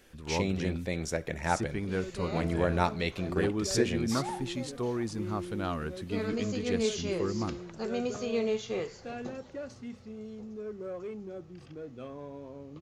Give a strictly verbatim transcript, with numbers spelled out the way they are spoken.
changing things that can happen when you are not making great decisions. There will enough fishy stories in half an hour to give you indigestion for a month. Let me see your new shoes.